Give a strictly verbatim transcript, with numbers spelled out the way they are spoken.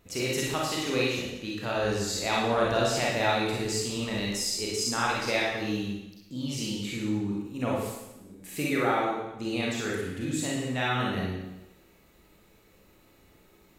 It's, it's a tough situation because Almora does have value to this team, and it's it's not exactly easy to, you know, f- figure out the answer if you do send him down and then